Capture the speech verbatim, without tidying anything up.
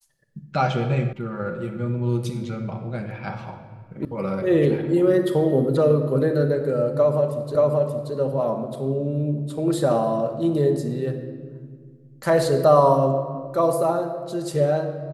大学内就是也没有那么多竞争吧，我感觉还好。对过了感觉还对，因为从我们这国内的那个高考体制，高考体制的话，我们从从小一年级开始到高三之前。